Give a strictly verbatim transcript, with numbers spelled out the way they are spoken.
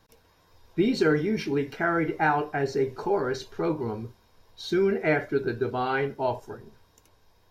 These are usually carried out as a chorus program soon after the divine offering.